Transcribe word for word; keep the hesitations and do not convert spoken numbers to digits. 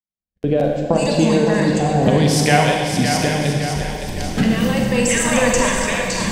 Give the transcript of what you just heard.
We got Frontier. Oh, he's scouting. He's scouting. An allied base is under attack.